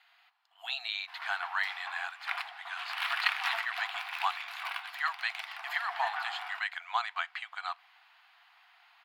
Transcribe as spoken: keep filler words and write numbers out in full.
we need to kind of rein in attitudes because particularly if you're making money from it, if you're making, if you're a politician, you're making money by puking up